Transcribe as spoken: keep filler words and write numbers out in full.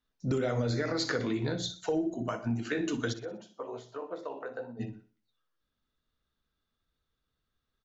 Durant les guerres carlines fou ocupat en diferents ocasions per les tropes del pretendent.